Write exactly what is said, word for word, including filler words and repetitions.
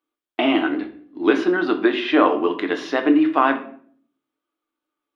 And listeners of this show will get a seventy-five